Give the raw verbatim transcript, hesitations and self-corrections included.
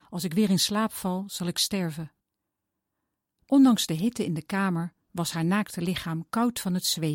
Als ik weer in slaap val, zal ik sterven. Ondanks de hitte in de kamer was haar naakte lichaam koud van het zweet.